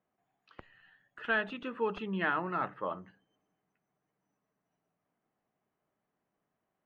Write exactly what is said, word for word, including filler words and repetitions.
Credu dy fod hi'n iawn, Arfon.